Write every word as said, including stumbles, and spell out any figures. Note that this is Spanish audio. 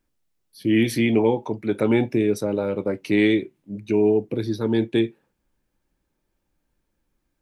Sí, sí, no, completamente. O sea, la verdad que yo precisamente